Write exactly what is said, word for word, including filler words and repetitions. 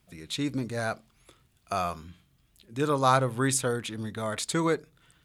the achievement gap. Um, did a lot of research in regards to it.